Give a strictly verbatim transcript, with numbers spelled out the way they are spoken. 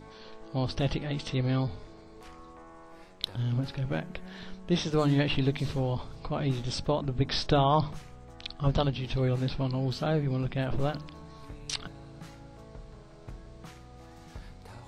or static H T M L. Um, let's go back. This is the one you're actually looking for. Quite easy to spot, the big star. I've done a tutorial on this one also, if you want to look out for that.